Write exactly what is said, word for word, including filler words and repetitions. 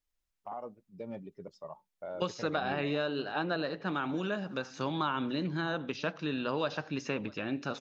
اتعرضت قدامي قبل كده بصراحه، بص ففكره بقى، جميله هي يعني. ال- انا لقيتها معموله، بس هم عاملينها بشكل اللي هو شكل ثابت، يعني انت